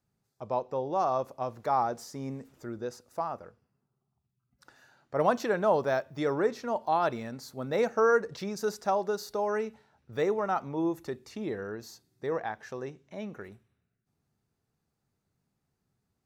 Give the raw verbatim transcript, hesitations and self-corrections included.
about the love of God seen through this Father. But I want you to know that the original audience, when they heard Jesus tell this story, they were not moved to tears. They were actually angry.